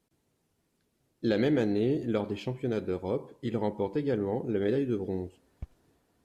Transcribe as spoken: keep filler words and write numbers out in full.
La même année, lors des Championnats d'Europe, il remporte également la médaille de bronze.